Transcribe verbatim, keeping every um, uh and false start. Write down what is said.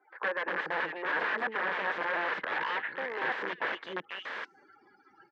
Square that is not enough. After taking